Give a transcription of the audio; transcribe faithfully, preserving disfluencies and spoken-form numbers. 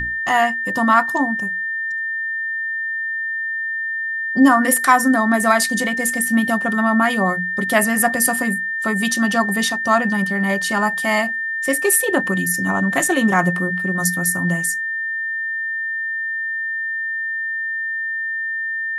É, retomar a conta. Não, nesse caso não, mas eu acho que o direito ao esquecimento é um problema maior, porque às vezes a pessoa foi, foi vítima de algo vexatório na internet e ela quer ser esquecida por isso, né? Ela não quer ser lembrada por, por uma situação dessa.